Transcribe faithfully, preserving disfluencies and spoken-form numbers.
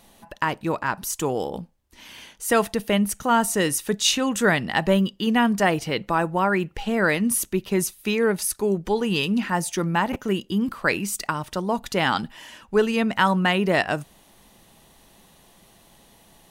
at your app store. Self-defense classes for children are being inundated by worried parents because fear of school bullying has dramatically increased after lockdown. William Almeida of